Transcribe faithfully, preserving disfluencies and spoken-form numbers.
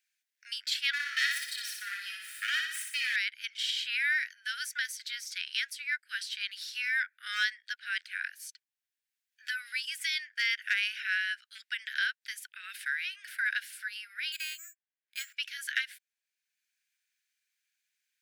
me channel messages for you from Spirit and share those messages to answer your question here on the podcast. The reason that I have opened up this offering for a free reading is because I've